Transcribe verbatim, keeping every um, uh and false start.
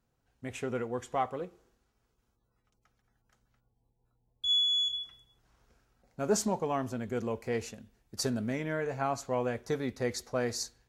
Make sure that it works properly. Now this smoke alarm is in a good location. It's in the main area of the house where all the activity takes place.